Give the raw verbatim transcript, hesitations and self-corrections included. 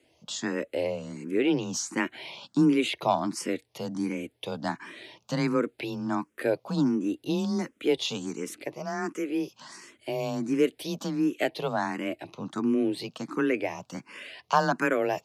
eh, violinista, English Concert diretto da Trevor Pinnock. Quindi il piacere, scatenatevi, eh, divertitevi a trovare appunto musiche collegate alla parola